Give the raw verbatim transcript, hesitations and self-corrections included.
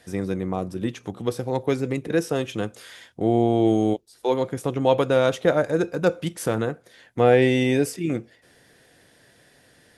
desenhos animados ali, tipo, que você falou uma coisa bem interessante, né? O... Você falou uma questão de uma obra da... Acho que é, é da é da Pixar, né? Mas, assim,